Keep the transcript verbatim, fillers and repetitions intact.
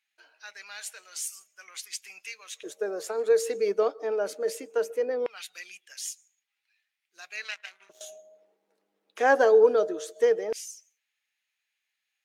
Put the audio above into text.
además de los, de los distintivos que ustedes han recibido, en las mesitas tienen unas velitas. La vela de luz. Cada uno de ustedes